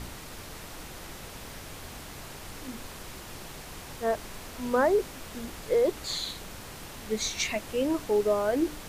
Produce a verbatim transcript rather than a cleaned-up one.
That might be it. Just checking, hold on.